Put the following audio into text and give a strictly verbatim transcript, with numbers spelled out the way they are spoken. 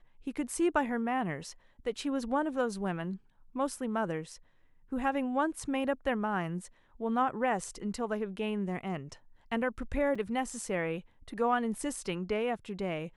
He could see by her manners that she was one of those women, mostly mothers, who, having once made up their minds, will not rest until they have gained their end, and are prepared, if necessary, to go on insisting day after day